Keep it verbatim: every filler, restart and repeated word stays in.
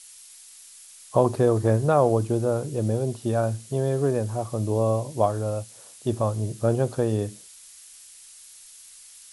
OK OK，那我觉得也没问题啊，因为瑞典它很多玩儿的地方，你完全可以